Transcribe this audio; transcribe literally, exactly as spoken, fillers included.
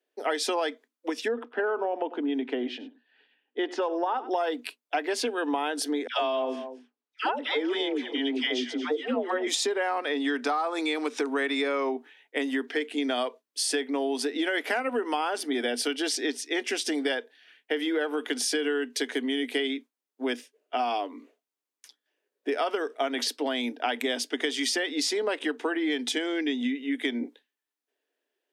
All right, so like with your paranormal communication, it's a lot like, I guess it reminds me of not alien communication, but you know, where you sit down and you're dialing in with the radio and you're picking up signals. You know, it kind of reminds me of that. So just, it's interesting that, have you ever considered to communicate with um, the other unexplained, I guess, because you said, you seem like you're pretty in tune and you, you can,